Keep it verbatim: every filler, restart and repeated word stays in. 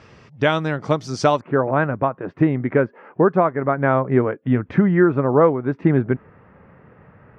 down there in Clemson, South Carolina about this team, because we're talking about now, you know, you know, two years in a row where this team has been